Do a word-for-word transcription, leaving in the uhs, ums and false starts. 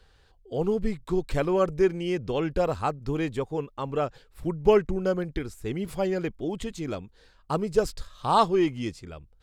অনভিজ্ঞ খেলোয়াড়দের নিয়ে দলটার হাত ধরে যখন আমরা ফুটবল টুর্নামেন্টের সেমিফাইনালে পৌঁছেছিলাম, আমি জাস্ট হাঁ হয়ে গিয়েছিলাম।